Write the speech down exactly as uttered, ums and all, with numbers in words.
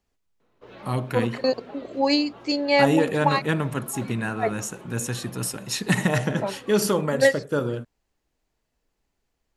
Ok. porque o Rui tinha Aí eu, muito eu não, mais. eu não participo em nada dessa- dessas situações. Pronto. Eu sou um mero Mas espectador.